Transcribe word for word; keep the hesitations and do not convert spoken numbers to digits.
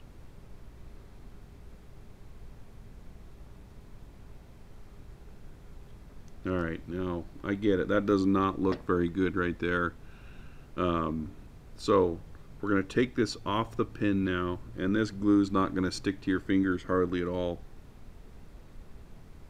Alright, now I get it. That does not look very good right there. Um, so we're going to take this off the pin now, and this glue is not going to stick to your fingers hardly at all.